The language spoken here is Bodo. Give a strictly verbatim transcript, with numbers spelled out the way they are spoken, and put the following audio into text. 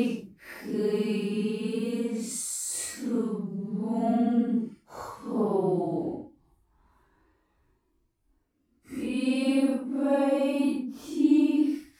सुबुंखौ बेबायदि